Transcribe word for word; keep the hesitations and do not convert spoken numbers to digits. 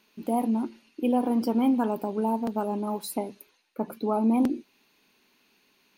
interna i l'arranjament de la teulada de la nau set, que actualment